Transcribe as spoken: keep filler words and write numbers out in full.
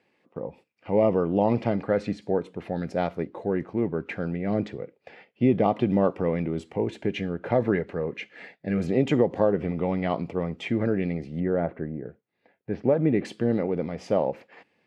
pro. However, longtime Cressey Sports performance athlete Corey Kluber turned me on to it. He adopted MartPro into his post-pitching recovery approach, and it was an integral part of him going out and throwing two hundred innings year after year. This led me to experiment with it myself,